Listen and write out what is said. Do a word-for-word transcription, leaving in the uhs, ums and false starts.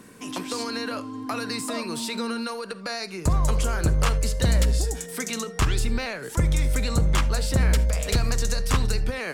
I'm throwing it up, all of these singles, she gonna know what the bag is. I'm trying to up your status. Freaky little bitch, she married. Freaky little bitch like Sharon. They got matching tattoos, they parent.